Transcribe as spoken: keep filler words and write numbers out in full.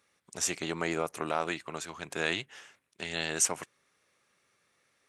Así que yo me he ido a otro lado y he conocido gente de ahí. Eh, desafor-